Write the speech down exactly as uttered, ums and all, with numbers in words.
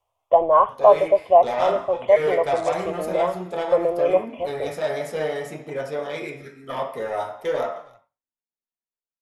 Danach baute Entonces, das Werk keine claro, ustedes kompletten capaz y no Lokomotiven se le hace mehr, un tramo al sondern nur noch Estoril en Ketten. esa, en ese- esa inspiración ahí. Y dice, no, que va, que va.